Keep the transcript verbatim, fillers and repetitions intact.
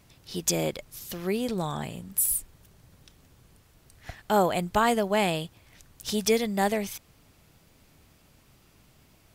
He did three lines. Oh, and by the way, he did another th-